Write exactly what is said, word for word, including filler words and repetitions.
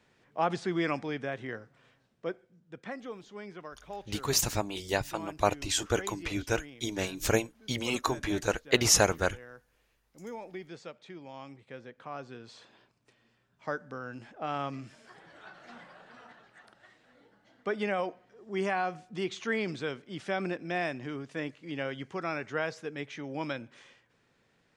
Obviously we don't believe that here. Di questa famiglia fanno parte i supercomputer, i mainframe, i mini computer ed i server. We won't leave this up too long because it causes heartburn. Um, but you know, we have the extremes of effeminate men who think, you know, you put on a dress that makes you a woman.